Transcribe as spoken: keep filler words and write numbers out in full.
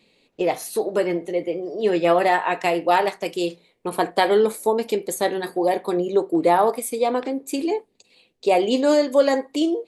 Era súper entretenido y ahora acá igual, hasta que nos faltaron los fomes que empezaron a jugar con hilo curado, que se llama acá en Chile, que al hilo del volantín